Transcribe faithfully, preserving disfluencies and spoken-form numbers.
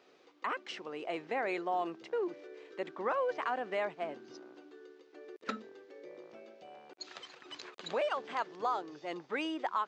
Actually, a very long tooth that grows out of their heads. Whales have lungs and breathe oxygen.